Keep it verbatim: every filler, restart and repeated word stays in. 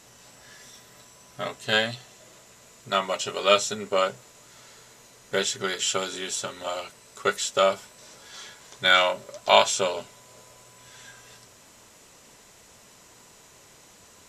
Okay, not much of a lesson, but basically it shows you some uh, quick stuff. Now also,